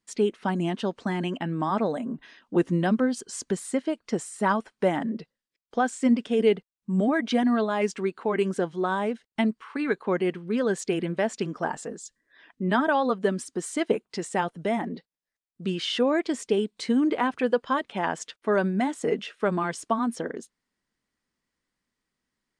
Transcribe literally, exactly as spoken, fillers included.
estate financial planning and modeling with numbers specific to South Bend, plus syndicated more generalized recordings of live and pre-recorded real estate investing classes, not all of them specific to South Bend. Be sure to stay tuned after the podcast for a message from our sponsors.